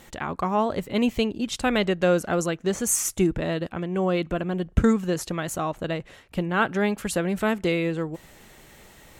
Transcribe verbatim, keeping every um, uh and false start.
to alcohol. If anything, each time I did those, I was like, this is stupid. I'm annoyed, but I'm going to prove this to myself that I cannot drink for seventy-five days or